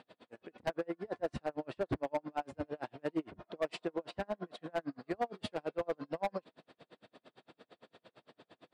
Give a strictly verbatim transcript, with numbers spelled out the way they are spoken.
به تبعیت از فرمایشات مقام معظم احمدی داشته باشن، میتونن یاد شهدا و نامش